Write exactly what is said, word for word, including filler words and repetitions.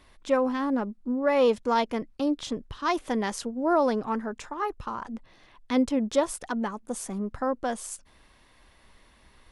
Johanna raved like an ancient pythoness whirling on her tripod, and to just about the same purpose.